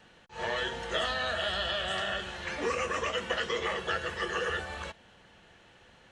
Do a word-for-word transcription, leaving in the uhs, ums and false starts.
I'm back! I'm back!